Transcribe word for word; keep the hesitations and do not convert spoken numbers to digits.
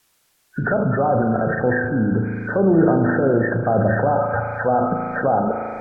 She kept driving at full speed, totally unfazed by the flap, flap, flap